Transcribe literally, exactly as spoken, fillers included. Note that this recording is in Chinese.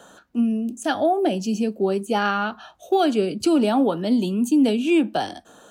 嗯，在欧美这些国家，或者就连我们邻近的日本，